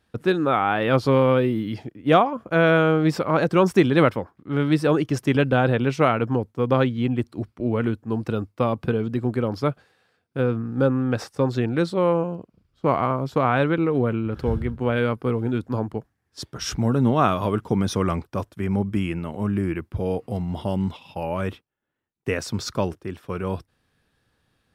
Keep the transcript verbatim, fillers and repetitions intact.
Nei, altså, ja, eh, hvis, jeg tror han stiller i hvert fall. Hvis han ikke stiller der heller, så er det på en måte, da gir han litt opp O L uten omtrent å ha prøvd i konkurranse. Eh, men mest sannsynlig så, så, er, så er vel O L-toget på vei på rongen uten han på. Spørsmålet nå er, har vel kommet så langt at vi må begynne å lure på om han har det som skal til for å